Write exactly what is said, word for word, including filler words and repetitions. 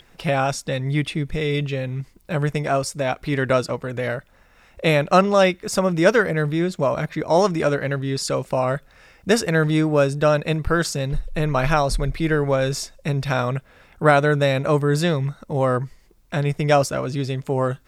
cast and YouTube page and everything else that Peter does over there. And unlike some of the other interviews, well, actually all of the other interviews so far, this interview was done in person in my house when Peter was in town rather than over Zoom or anything else I was using for